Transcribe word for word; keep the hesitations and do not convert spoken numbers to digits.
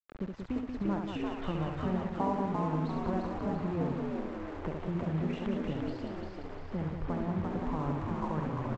It speaks much from a friend fallen who expressed a view that he understood this and planned upon accordingly.